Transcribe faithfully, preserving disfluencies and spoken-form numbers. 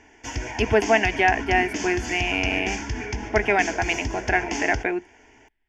Y pues bueno, ya, ya después de... Porque bueno, también encontrar un terapeuta